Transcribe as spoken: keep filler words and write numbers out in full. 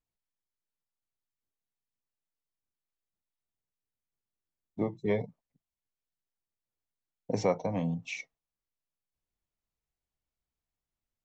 Do que exatamente.